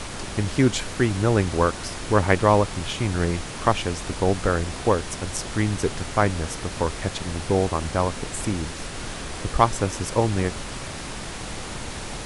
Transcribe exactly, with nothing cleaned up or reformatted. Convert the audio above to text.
in huge free milling works, where hydraulic machinery crushes the gold-bearing quartz and screens it to fineness before catching the gold on delicate seeds, the process is only a